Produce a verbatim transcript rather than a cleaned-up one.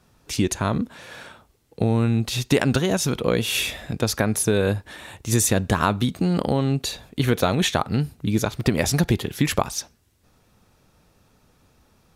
haben. Und der Andreas wird euch das Ganze dieses Jahr darbieten und ich würde sagen, wir starten, wie gesagt, mit dem ersten Kapitel. Viel Spaß!